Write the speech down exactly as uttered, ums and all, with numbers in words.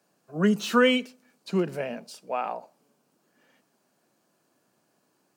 Retreat to advance. Wow.